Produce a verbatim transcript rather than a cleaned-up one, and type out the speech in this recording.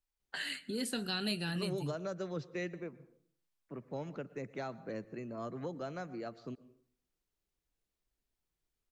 ये सब गाने गाने वो थे। गाना जब वो स्टेज पे परफॉर्म करते हैं क्या बेहतरीन, और वो गाना भी आप सुन।